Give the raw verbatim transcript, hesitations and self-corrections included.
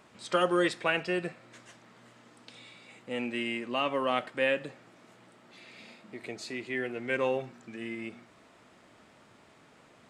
Strawberries planted in the lava rock bed. You can see here in the middle the